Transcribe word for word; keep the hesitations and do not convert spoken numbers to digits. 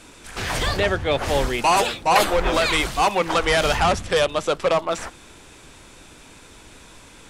Never go full reach. Mom, mom wouldn't let me. Mom wouldn't let me out of the house today unless I put on my.